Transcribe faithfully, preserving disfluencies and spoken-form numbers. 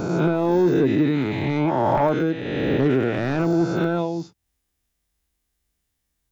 smells, animal smells.